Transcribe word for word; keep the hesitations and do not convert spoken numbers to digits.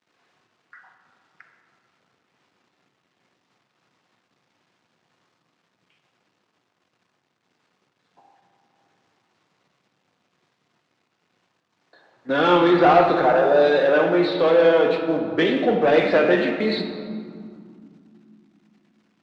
Não, exato, cara. Ela, é- ela é uma história, tipo, bem complexa, é até difícil.